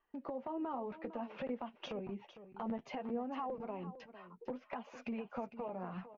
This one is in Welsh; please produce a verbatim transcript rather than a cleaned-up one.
Gofal mawr gyda phreifatrwydd a materion hawlfraint wrth gasglu corpora.